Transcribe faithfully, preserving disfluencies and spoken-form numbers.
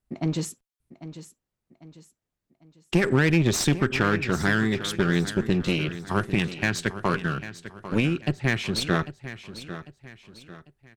and just and just and just and just get ready to supercharge your hiring experience with Indeed, our fantastic partner. We at PassionStruck